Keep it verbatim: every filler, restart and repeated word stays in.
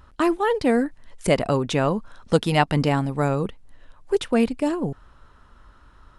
"I wonder," said Ojo, looking up and down the road, "which way to go."